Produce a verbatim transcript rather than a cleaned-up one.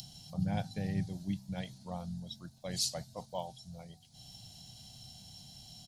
On that day, the weeknight run was replaced by Football Tonight.